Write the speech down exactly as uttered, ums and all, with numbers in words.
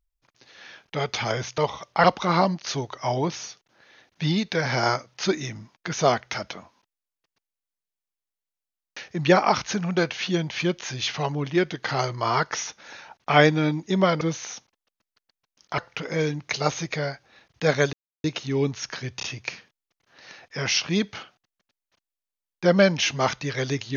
Dort heißt doch, Abraham zog aus, wie der Herr zu ihm gesagt hatte. Im Jahr achtzehnhundertvierundvierzig formulierte Karl Marx einen immerhin aktuellen Klassiker der Religionskritik. Er schrieb: Der Mensch macht die Religion